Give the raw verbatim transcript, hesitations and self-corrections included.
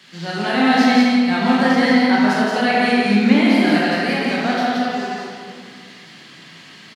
Ens adonarem així que molta gent ha passat per aquí i més de la galeria que passa al seu.